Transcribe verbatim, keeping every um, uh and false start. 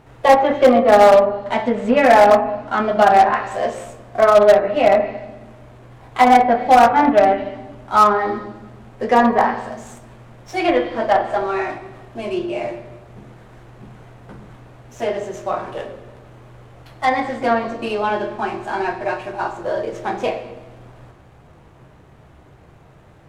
That's just going to go at the zero on the butter axis, or all the way over here, and at the four hundred on the guns axis. So you can just put that somewhere, maybe here. Say this is four hundred. And this is going to be one of the points on our production possibilities frontier.